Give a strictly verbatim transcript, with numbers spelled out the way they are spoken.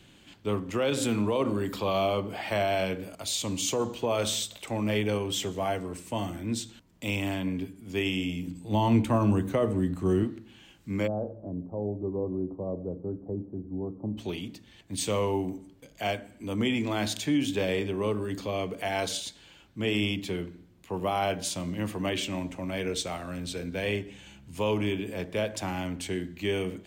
The Dresden Rotary Club had some surplus tornado survivor funds, and the long-term recovery group met and told the Rotary Club that their cases were complete. And so at the meeting last Tuesday, the Rotary Club asked me to provide some information on tornado sirens, and they voted at that time to give